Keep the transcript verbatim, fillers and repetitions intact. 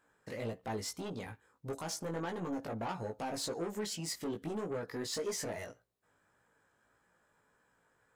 Israel at Palestina, bukas na naman ang mga trabaho para sa overseas Filipino workers sa Israel.